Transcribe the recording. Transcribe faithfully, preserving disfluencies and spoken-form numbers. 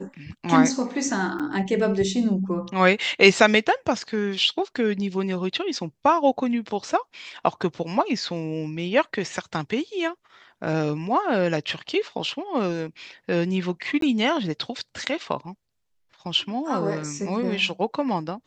quinze Ouais. fois plus un, un kebab de chez nous, quoi. Oui, et ça m'étonne parce que je trouve que niveau nourriture, ils sont pas reconnus pour ça, alors que pour moi, ils sont meilleurs que certains pays, hein. Euh, moi, euh, la Turquie, franchement, euh, euh, niveau culinaire, je les trouve très forts, hein. Franchement, Ah ouais, euh, c'est oui, oui, clair. je recommande, hein.